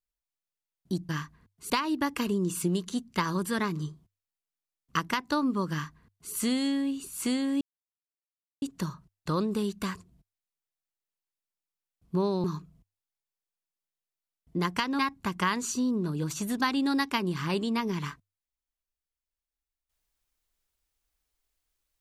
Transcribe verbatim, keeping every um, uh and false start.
いた、大ばかりに澄み切った青空に、赤とんぼがスーイスーイと飛んでいた。もう、中のあった監視員の吉ずばりの中に入りながら、